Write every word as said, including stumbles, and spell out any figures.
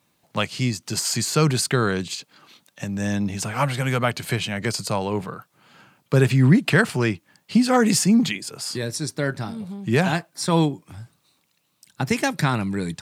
Like he's dis- he's so discouraged, and then he's like, I'm just going to go back to fishing. I guess it's all over. But if you read carefully, he's already seen Jesus. Yeah, it's his third time. Mm-hmm. Yeah. I, so I think I've kind of really